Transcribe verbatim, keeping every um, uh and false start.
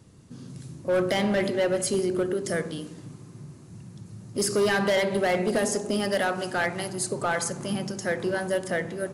और ten multiply by three is equal to thirty. इसको ये आप डायरेक्ट डिवाइड भी कर सकते हैं, अगर आपने काटना है तो इसको काट सकते हैं। तो थर्टी वन ज़र थर्टी और